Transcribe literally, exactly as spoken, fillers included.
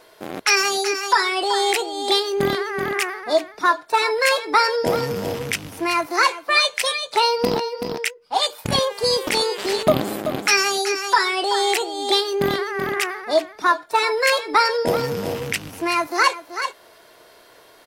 I farted again. It popped out my bum. Smells like fried chicken. It's stinky, stinky. Oops. I farted again. It popped out my bum. Smells like